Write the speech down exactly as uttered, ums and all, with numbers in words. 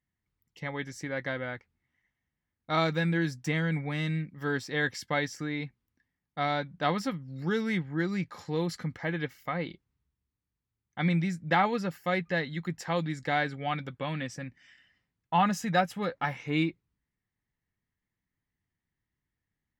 Can't wait to see that guy back. Uh, then there's Darren Wynn versus Eric Spicely. Uh, that was a really, really close competitive fight. I mean, these that was a fight that you could tell these guys wanted the bonus. And honestly, that's what I hate.